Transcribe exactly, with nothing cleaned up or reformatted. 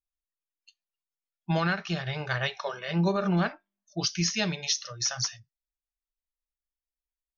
Monarkiaren garaiko lehen gobernuan justizia ministro izan zen.